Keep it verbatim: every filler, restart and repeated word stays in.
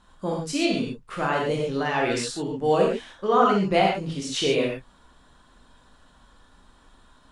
"Continue," cried the hilarious schoolboy, lolling back in his chair.